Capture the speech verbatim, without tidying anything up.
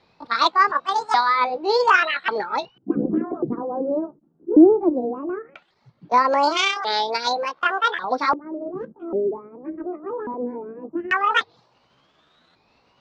Phải có một cái lý do lý do nào không nổi. Đằng sau này trầu bao nhiêu? Chứ cái gì vậy đó? Rồi mười hai ngày này mà trong cái đậu sâu bao nhiêu mét thì nó không nói lên là sao đó.